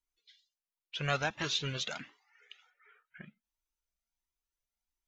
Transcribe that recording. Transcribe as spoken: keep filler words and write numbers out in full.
So now that piston is done. Right.